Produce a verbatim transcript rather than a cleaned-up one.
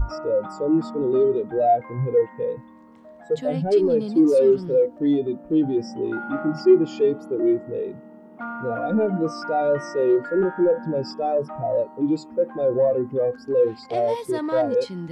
instead. So I'm just going to leave it at black and hit OK. So if I hide my two layers that I created previously, you can see the shapes that we've made. Now, I have this style saved, so I'm going to come up to my styles palette and just click my water drops layer style to apply it.